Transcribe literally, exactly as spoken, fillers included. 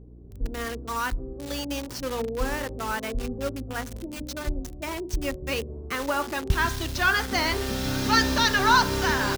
Man of God, lean into the Word of God and you will be blessed. Can you join me? Stand to your feet and welcome Pastor Jonathan Fontanarosa.